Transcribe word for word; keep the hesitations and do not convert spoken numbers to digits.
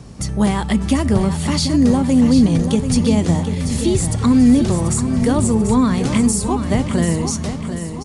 where a gaggle of fashion-loving women get together, feast on nibbles, guzzle wine and swap their clothes.